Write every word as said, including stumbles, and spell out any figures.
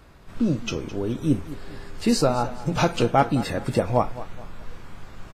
闭嘴为印。其实啊，你把嘴巴闭起来不讲话，